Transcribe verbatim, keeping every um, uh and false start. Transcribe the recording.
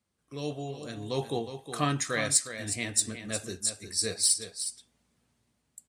Global and local contrast enhancement methods exist.